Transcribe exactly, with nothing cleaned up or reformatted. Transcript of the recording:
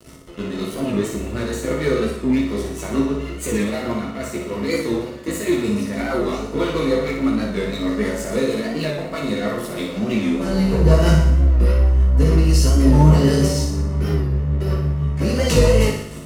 donde los hombres y mujeres servidores públicos en salud celebraron a paz y progreso que se vive en Nicaragua con el gobierno del comandante Daniel Ortega Saavedra y la compañera Rosario Murillo. De mis amores,